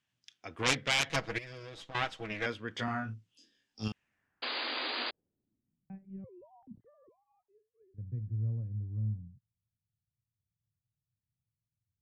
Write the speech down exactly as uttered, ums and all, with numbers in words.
a great backup at either of those spots when he does return. Um, the big gorilla in the room.